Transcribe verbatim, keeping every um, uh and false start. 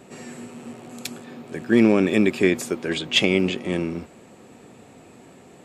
The green one indicates that there's a change in